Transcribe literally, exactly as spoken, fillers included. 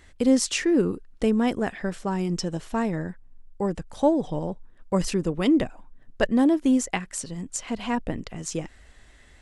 It is true they might let her fly into the fire, or the coal hole, or through the window, but none of these accidents had happened as yet.